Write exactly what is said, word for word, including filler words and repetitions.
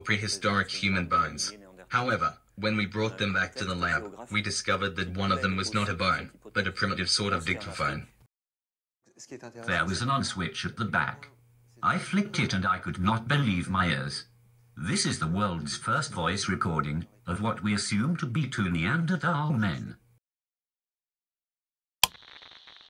prehistoric human bones. However, when we brought them back to the lab, we discovered that one of them was not a bone, but a primitive sort of dictaphone. There was an on switch at the back. I flicked it and I could not believe my ears. This is the world's first voice recording of what we assume to be two Neanderthal men.